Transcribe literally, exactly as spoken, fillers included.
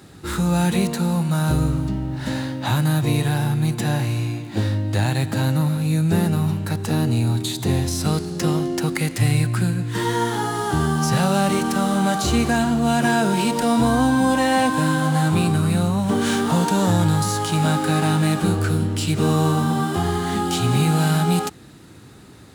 ふわりと舞う花びらみたい、誰かの夢の肩に落ちてそっと溶けてゆく。ざわりと街が笑う人の群れが波のよう、歩道の隙間から芽吹く希望。